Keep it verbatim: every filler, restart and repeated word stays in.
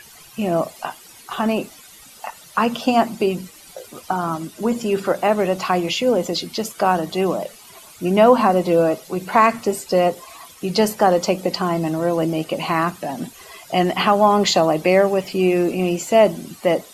you know, honey, I can't be um, with you forever to tie your shoelaces. You just got to do it. You know how to do it. We practiced it. You just got to take the time and really make it happen. And how long shall I bear with you? You know, he said that